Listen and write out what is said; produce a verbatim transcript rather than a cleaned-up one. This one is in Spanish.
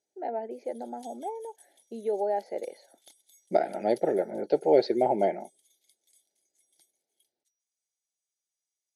me vas diciendo más o menos y yo voy a hacer eso. Bueno, no hay problema, yo te puedo decir más o menos.